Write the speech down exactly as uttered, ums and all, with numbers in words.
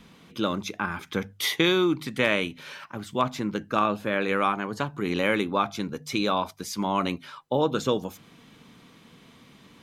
lunch after two today. I was watching the golf earlier on. I was up real early watching the tee off this morning. Oh, there's over